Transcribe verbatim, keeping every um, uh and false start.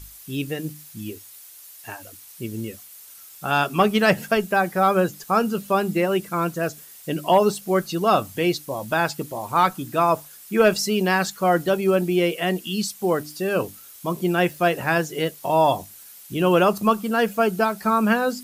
Even you, Adam. Even you. Uh, Monkey Knife Fight dot com has tons of fun daily contests in all the sports you love. Baseball, basketball, hockey, golf, U F C, NASCAR, W N B A, and esports too. Monkey Knife Fight has it all. You know what else Monkey Knife Fight dot com has?